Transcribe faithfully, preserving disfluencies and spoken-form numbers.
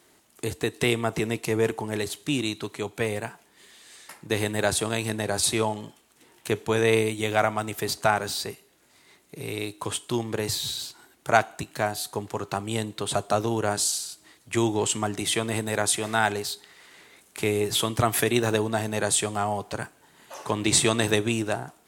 Este tema tiene que ver con el espíritu que opera de generación en generación, que puede llegar a manifestarse, eh, costumbres, prácticas, comportamientos, ataduras, yugos, maldiciones generacionales que son transferidas de una generación a otra, condiciones de vida,